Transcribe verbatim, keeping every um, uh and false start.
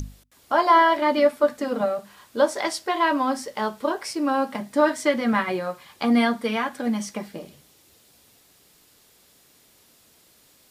Hola Radio Futuro, los esperamos el próximo catorce de mayo en el Teatro Nescafé.